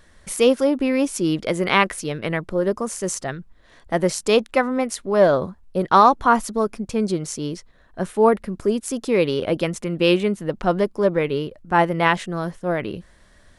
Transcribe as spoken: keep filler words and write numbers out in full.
safely be received as an axiom in our political system that the state governments will, in all possible contingencies, afford complete security against invasions of the public liberty by the national authority.